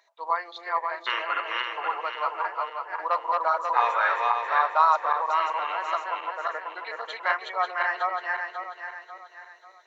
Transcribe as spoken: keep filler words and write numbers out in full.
तो भाई उसके हवाई से पूरा पूरा डांस डांस क्योंकि कुछ फैमिली वाले